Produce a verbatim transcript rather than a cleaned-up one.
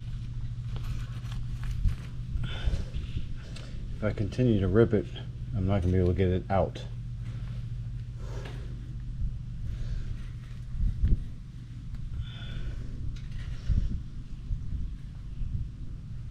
If I continue to rip it, I'm not going to be able to get it out.